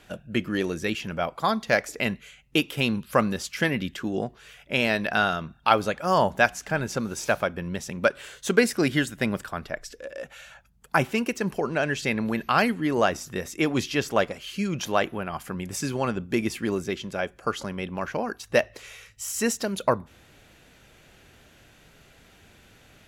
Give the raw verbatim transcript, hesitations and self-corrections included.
a big realization about context, and it came from this Trinity tool. And um, I was like, oh, that's kind of some of the stuff I've been missing. But so basically, here's the thing with context. Uh, I think it's important to understand, and when I realized this, it was just like a huge light went off for me. This is one of the biggest realizations I've personally made in martial arts, that systems are